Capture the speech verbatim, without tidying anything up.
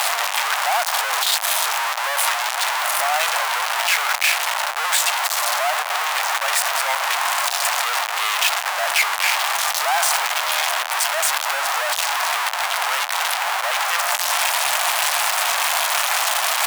If you're not close, then we would love for you to find a local church, host youth, Bible-believing, Christ-exalting, and get engaged in that church. Lastly, if this message does bless you, it would be great if you liked it,